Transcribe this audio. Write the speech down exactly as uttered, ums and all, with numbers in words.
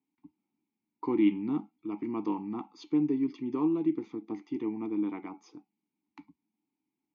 Corinne, la prima donna, spende gli ultimi dollari per far partire una delle ragazze.